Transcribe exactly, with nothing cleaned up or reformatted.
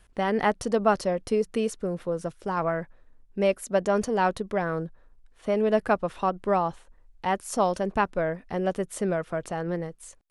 Then add to the butter two teaspoonfuls of flour. Mix but don't allow to brown. Thin with a cup of hot broth. Add salt and pepper and let it simmer for ten minutes.